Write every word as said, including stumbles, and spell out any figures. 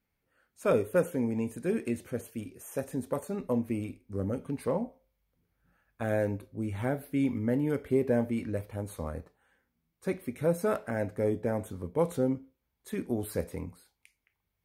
So first thing we need to do is press the settings button on the remote control, and we have the menu appear down the left hand side. Take the cursor and go down to the bottom to all settings.